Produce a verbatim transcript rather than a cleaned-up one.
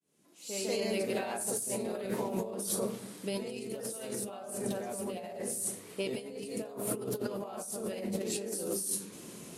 cheia de graça, Senhor é convosco. Bendita sois vós entre as mulheres, e bendito é o fruto do vosso ventre, Jesus.